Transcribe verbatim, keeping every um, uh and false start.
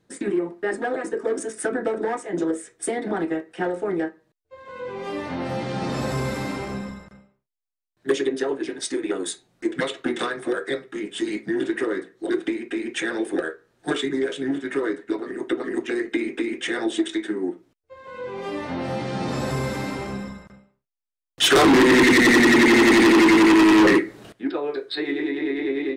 Studio, as well as the closest suburb of Los Angeles, Santa Monica, California. Michigan Television Studios. It must be time for N B C News Detroit, with D D Channel four, or C B S News Detroit, W W J D D Channel sixty-two. You told it, say